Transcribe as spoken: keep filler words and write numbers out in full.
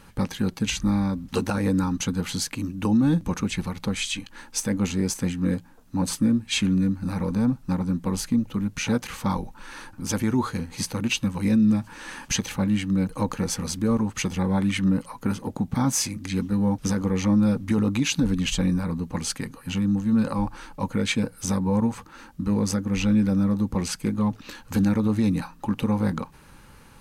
patriotyczna dodaje nam przede wszystkim dumy, poczucie wartości z tego, że jesteśmy mocnym, silnym narodem, narodem polskim, który przetrwał zawieruchy historyczne, wojenne. Przetrwaliśmy okres rozbiorów, przetrwaliśmy okres okupacji, gdzie było zagrożone biologiczne wyniszczenie narodu polskiego. Jeżeli mówimy o okresie zaborów, było zagrożenie dla narodu polskiego wynarodowienia kulturowego.